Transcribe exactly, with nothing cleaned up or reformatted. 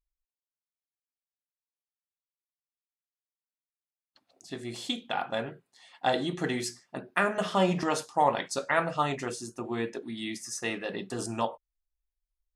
So if you heat that then, uh, you produce an anhydrous product. So anhydrous is the word that we use to say that it does not